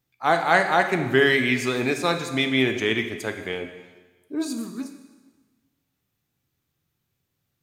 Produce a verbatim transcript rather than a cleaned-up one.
I I I can very easily and it's not just me being a jaded Kentucky fan. There's